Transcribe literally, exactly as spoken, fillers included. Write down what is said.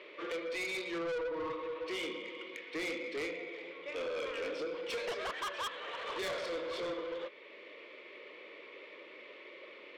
Dean, you're over. Dean, Dean, Dean. Uh, Jensen, Jensen. Yeah. So, so.